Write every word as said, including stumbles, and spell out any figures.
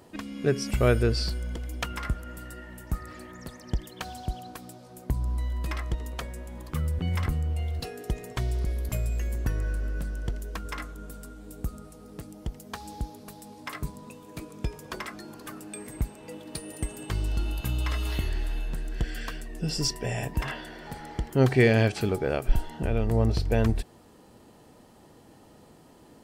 Let's try this. This is bad. Okay, I have to look it up. I don't want to spend